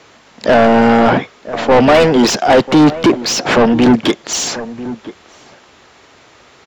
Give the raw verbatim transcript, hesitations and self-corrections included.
Uh, for mine is I T tips from Bill Gates.